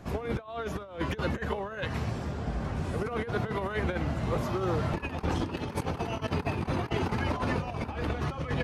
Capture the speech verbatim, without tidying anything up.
twenty dollars to get the Pickle Rick. If we don't get the Pickle Rick, then let's move.